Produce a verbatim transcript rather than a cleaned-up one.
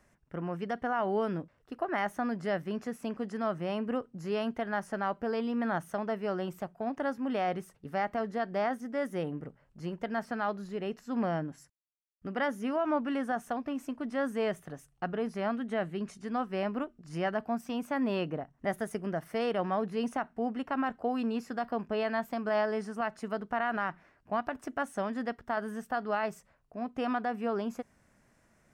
promovida pela ONU, que começa no dia vinte e cinco de novembro, Dia Internacional pela Eliminação da Violência contra as Mulheres, e vai até o dia dez de dezembro, Dia Internacional dos Direitos Humanos. No Brasil, a mobilização tem cinco dias extras, abrangendo o dia vinte de novembro, Dia da Consciência Negra. Nesta segunda-feira, uma audiência pública marcou o início da campanha na Assembleia Legislativa do Paraná, com a participação de deputadas estaduais, com o tema da violência